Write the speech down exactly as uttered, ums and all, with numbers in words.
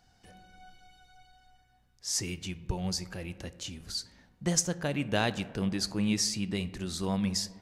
Sede bons e caritativos, desta caridade tão desconhecida entre os homens,